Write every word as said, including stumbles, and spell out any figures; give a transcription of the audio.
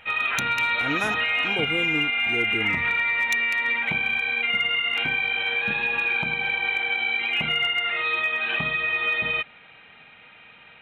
Anan mbo hwenum ye doni.